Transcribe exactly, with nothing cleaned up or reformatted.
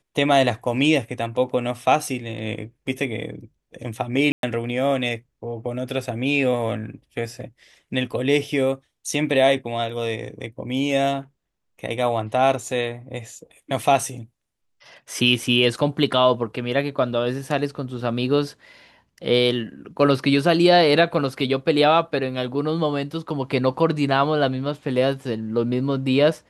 Tema de las comidas, que tampoco no es fácil, eh, viste que en familia, en reuniones, o con otros amigos, o en, yo qué sé, en el colegio, siempre hay como algo de, de comida, que hay que aguantarse, es no es fácil. Sí, sí, es complicado porque mira que cuando a veces sales con tus amigos, el- con los que yo salía era con los que yo peleaba, pero en algunos momentos como que no coordinábamos las mismas peleas en los mismos días.